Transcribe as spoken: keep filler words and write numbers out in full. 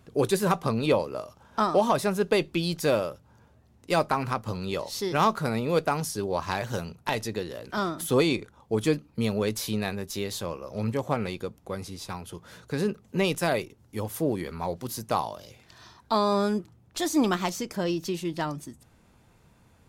我就是他朋友了，嗯，我好像是被逼着要当他朋友，是，然后可能因为当时我还很爱这个人，嗯，所以我就勉为其难的接受了，我们就换了一个关系相处。可是内在有复原吗？我不知道哎、欸。嗯，就是你们还是可以继续这样子